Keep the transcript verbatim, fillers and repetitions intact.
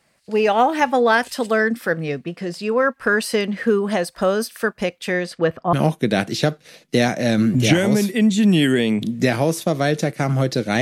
We all have a lot to learn from you because you are a person who has posed for pictures with all. Ich habe auch gedacht, ich habe der, ähm, der German Haus, Engineering. Der Hausverwalter kam heute rein.